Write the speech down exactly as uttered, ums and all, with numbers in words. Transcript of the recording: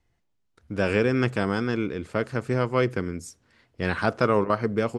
ده غير ان كمان ال- الفاكهة فيها فيتامينز. يعني حتى لو الواحد بياخد